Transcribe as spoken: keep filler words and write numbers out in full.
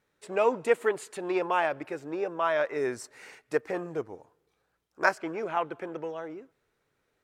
no difference to Nehemiah because Nehemiah is dependable. I'm asking you, how dependable are you?